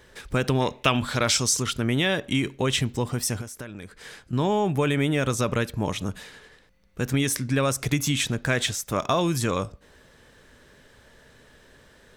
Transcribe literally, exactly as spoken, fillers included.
Поэтому там хорошо слышно меня и очень плохо всех остальных. Но более-менее разобрать можно. Поэтому если для вас критично качество аудио,